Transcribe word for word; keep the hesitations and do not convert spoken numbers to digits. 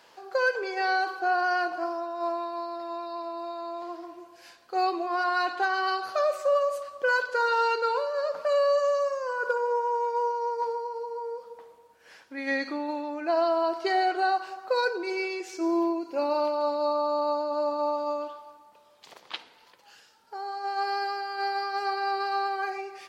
con mi azada, como ataja sus plátanos ajado. Riego la tierra con mi sudor.